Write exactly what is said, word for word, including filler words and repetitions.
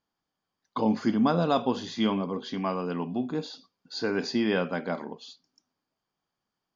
Confirmada la posición aproximada de los buques, se decide atacarlos.